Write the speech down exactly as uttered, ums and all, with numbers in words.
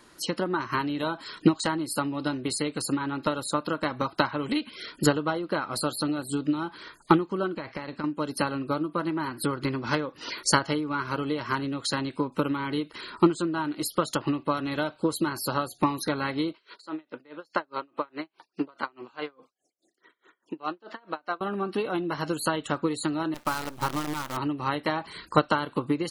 क्षेत्रमा हानि र नोक्सानी सम्बोधन विषयक समानान्तर सत्रका वक्ताहरूले जलवायुका असरसँग जुझ्न अनुकूलनका कार्यक्रम परिचालन गर्नुपर्नेमा जोड़ दिनुभयो। साथै उहाँहरूले हानि नोक्सानीको प्रमाणित अनुसन्धान स्पष्ट हुनुपर्ने र कोषमा सहज पहुँचका लागि समेत व्यवस्था गर्नुपर्ने बताउनुभयो। वन तथा वातावरण मन्त्री ऐन बहादुर साई ठकुरीसँग नेपाल भ्रमणमा रहनुभएका कतारको विदेश